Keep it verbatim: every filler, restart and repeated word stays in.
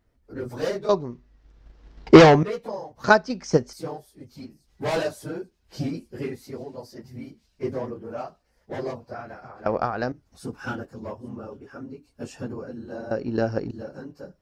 le vrai dogme, et en mettant en pratique cette science utile. Voilà ceux qui réussiront dans cette vie et dans l'au-delà. Wallahu ta'ala a'la wa a'lam. Subhanakallahumma wa bihamdik. Ashhadu an la ilaha illa anta.